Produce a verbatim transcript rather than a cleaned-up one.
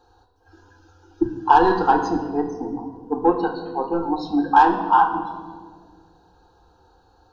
Alle dreizehn Kerzen auf der Geburtstagstorte musst du mit einem Atemzug